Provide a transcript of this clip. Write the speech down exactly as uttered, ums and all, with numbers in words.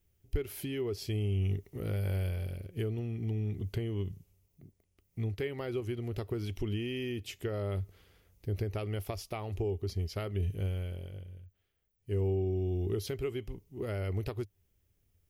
perfil, assim, é, eu não, não tenho não tenho mais ouvido muita coisa de política, tenho tentado me afastar um pouco, assim, sabe? É, eu, eu sempre ouvi é, muita coisa